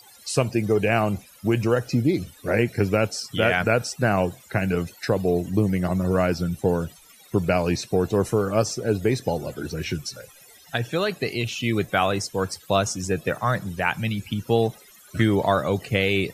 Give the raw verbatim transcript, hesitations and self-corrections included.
something go down with DirecTV, right? Because that's that yeah. that's now kind of trouble looming on the horizon for for Bally Sports, or for us as baseball lovers, I should say. I feel like the issue with Bally Sports Plus is that there aren't that many people who are okay